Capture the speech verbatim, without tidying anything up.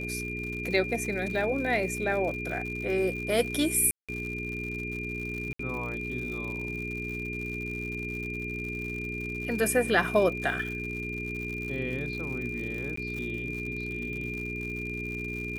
creo que si no es la una, es la otra. Eh, X. No, X no. Entonces la J. Eso, muy bien, sí, sí, sí.